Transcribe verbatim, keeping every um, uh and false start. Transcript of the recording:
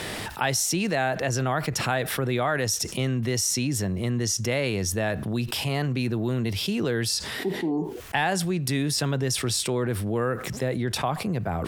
I see that as an archetype for the artist in this season, in this day, is that we can be the wounded healers mm-hmm. as we do some of this restorative work that you're talking about.